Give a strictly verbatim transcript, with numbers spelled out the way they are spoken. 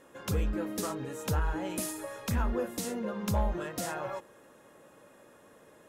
Wake up from this life, caught within the moment now.